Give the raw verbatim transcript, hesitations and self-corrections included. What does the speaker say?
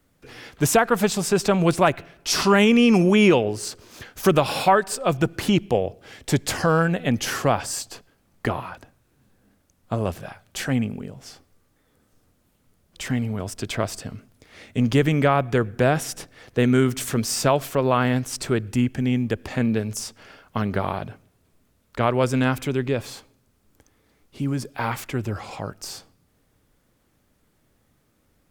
The sacrificial system was like training wheels for the hearts of the people to turn and trust God. I love that. Training wheels. Training wheels to trust him. In giving God their best, they moved from self-reliance to a deepening dependence on God. God wasn't after their gifts. He was after their hearts.